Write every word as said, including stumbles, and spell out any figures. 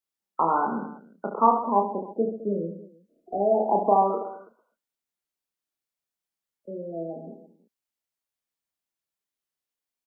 um, a podcast of fifteen, all about um,